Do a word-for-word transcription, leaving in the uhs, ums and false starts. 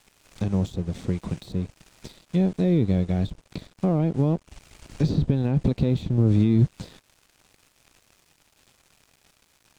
and also the frequency. Yeah, there you go, guys. Alright, well, this has been an application review